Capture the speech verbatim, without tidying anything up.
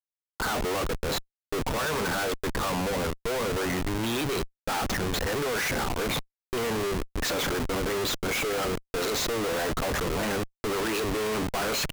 have a look at this. The requirement has become more and more where you need bathrooms and or showers in accessory buildings, especially on businesses or agricultural land. The reason being, biosecurity